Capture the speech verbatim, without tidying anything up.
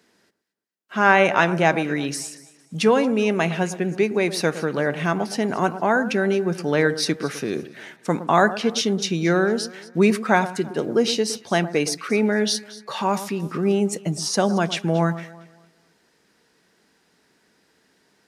Hi, I'm Gabby Reese. Join me and my husband, big wave surfer Laird Hamilton, on our journey with Laird Superfood. From our kitchen to yours, we've crafted delicious plant-based creamers, coffee, greens, and so much more